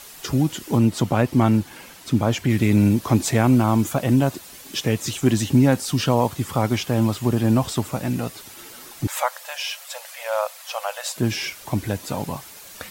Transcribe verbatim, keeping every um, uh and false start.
tut. Und sobald man zum Beispiel den Konzernnamen verändert, stellt sich, würde sich mir als Zuschauer auch die Frage stellen, was wurde denn noch so verändert? Und faktisch sind wir journalistisch komplett sauber.